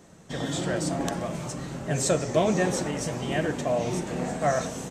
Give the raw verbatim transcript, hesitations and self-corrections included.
Stress on their bones. And so the bone densities in Neanderthals are